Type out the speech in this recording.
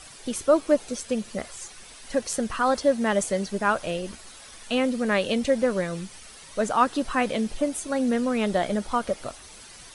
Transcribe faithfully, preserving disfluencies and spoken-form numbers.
He spoke with distinctness, took some palliative medicines without aid, and, when I entered the room, was occupied in penciling memoranda in a pocketbook.